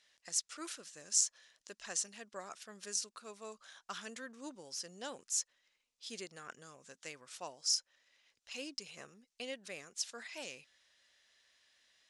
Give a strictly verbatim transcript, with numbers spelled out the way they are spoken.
As proof of this, the peasant had brought from Visloukhovo a hundred rubles in notes. He did not know that they were false, paid to him in advance for hay.